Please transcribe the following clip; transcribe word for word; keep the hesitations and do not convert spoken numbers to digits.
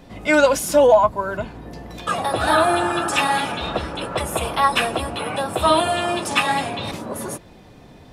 Ew, that was so awkward. A long time. You can say I love you through the phone time.